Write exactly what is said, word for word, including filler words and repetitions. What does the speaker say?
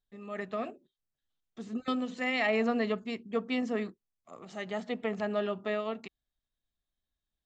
el moretón, pues no, no sé, ahí es donde yo, pi- yo pienso, y, o sea, ya estoy pensando lo peor, que